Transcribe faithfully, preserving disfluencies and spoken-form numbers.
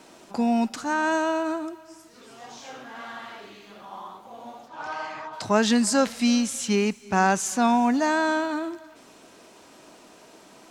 Contrat. Trois jeunes officiers passant là.